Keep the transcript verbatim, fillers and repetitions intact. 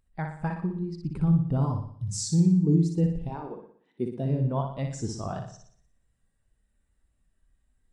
Our faculties become dull and soon lose their power if they are not exercised.